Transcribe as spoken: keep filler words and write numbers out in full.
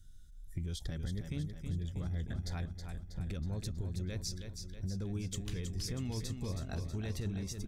If you just type anything, you can just go ahead and type and get multiple bullets. Another way to create the same multiple as bulleted list